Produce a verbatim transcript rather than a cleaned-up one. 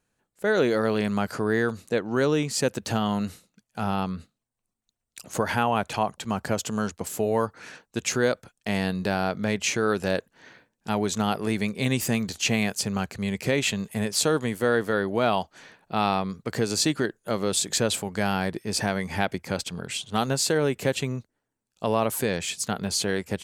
fairly early in my career that really set the tone um, for how I talked to my customers before the trip, and uh, made sure that I was not leaving anything to chance in my communication. And it served me very, very well, um, because the secret of a successful guide is having happy customers. It's not necessarily catching a lot of fish. It's not necessarily catching